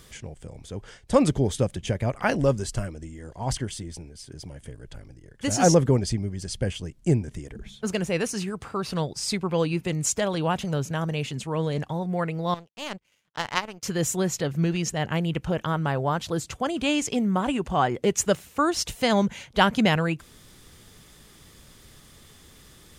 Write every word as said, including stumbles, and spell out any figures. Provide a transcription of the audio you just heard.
film. So tons of cool stuff to check out. I love this time of the year. Oscar season is, is my favorite time of the year. This I, is, I love going to see movies, especially in the theaters. I was going to say, this is your personal Super Bowl. You've been steadily watching those nominations roll in all morning long. And uh, adding to this list of movies that I need to put on my watch list, twenty days in Mariupol. It's the first film documentary